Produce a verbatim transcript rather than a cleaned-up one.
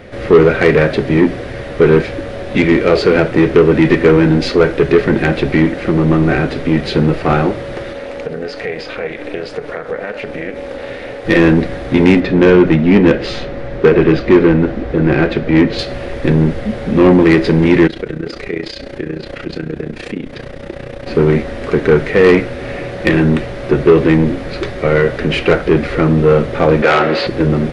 for the height attribute, but if you also have the ability to go in and select a different attribute from among the attributes in the file. But in this case, height is the proper attribute, and you need to know the units that it is given in the attributes, and normally it's in meters, but in this case it is presented in feet. So we click OK, and the buildings are constructed from the polygons in the